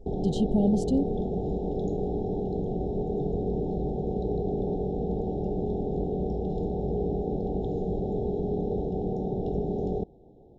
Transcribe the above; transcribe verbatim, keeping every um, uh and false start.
Did she promise to?